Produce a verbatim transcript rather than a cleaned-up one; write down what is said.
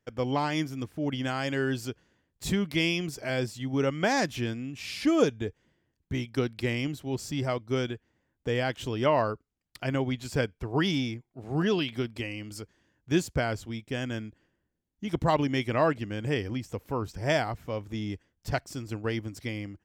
the Lions and the forty-niners, two games, as you would imagine, should be good games. We'll see how good they actually are. I know we just had three really good games this past weekend, and you could probably make an argument, hey, at least the first half of the Texans and Ravens game